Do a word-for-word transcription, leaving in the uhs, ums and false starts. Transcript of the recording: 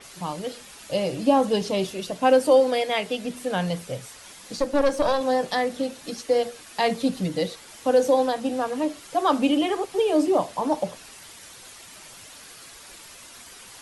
kalmış. E, yazdığı şey şu, işte parası olmayan erkek gitsin annesi. İşte parası olmayan erkek işte erkek midir? Parası olmayan bilmem ne. Tamam, birileri bunu yazıyor ama o